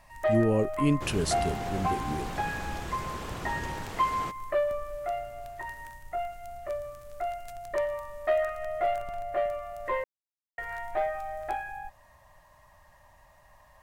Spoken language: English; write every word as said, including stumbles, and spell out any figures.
you are interested in the eel.